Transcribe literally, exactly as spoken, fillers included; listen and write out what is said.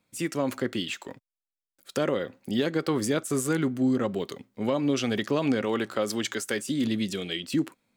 летит вам в копеечку. Второе. Я готов взяться за любую работу. Вам нужен рекламный ролик, озвучка статьи или видео на YouTube.